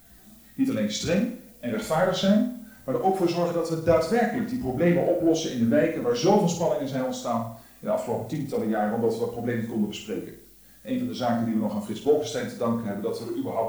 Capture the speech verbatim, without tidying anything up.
Niet alleen streng en rechtvaardig zijn, maar er ook voor zorgen dat we daadwerkelijk die problemen oplossen in de wijken waar zoveel spanningen zijn ontstaan in de afgelopen tientallen jaren, omdat we dat probleem niet konden bespreken. Een van de zaken die we nog aan Frits Bolkestein te danken hebben, dat we er überhaupt